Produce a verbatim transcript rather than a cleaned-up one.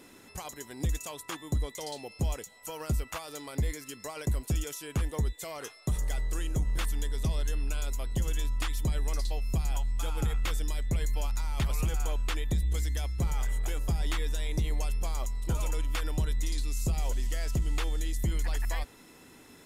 Property. If a nigga talk stupid, we gon' throw him a party. Four rounds surprising, my niggas get brolic. Come to your shit, then go retarded. Uh, got three new pistol niggas, all of them nines. If I give her this dick, she might run a four five. Jumpin' that pussy, might play for an hour. If I slip up in it, this pussy got power. Been five years, I ain't even watch power. Smoking no venom on this diesel sour. These guys keep me moving, these fuels like fuck.